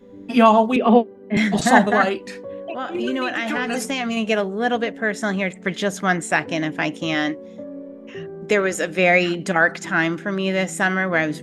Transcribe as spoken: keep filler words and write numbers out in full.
Y'all, we all saw the light. Well, you know what? I have to say, I'm going to get a little bit personal here for just one second, if I can. There was a very dark time for me this summer where I was